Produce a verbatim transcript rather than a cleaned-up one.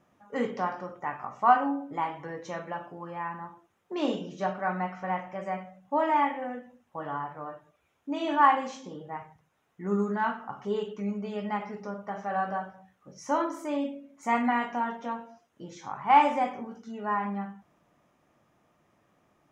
Őt tartották a falu legbölcsebb lakójának. Mégis gyakran megfeledkezett, hol erről, hol arról. Néha el is tévedt. Lulunak, a két tündérnek jutott a feladat, hogy szomszéd szemmel tartja, és ha a helyzet úgy kívánja,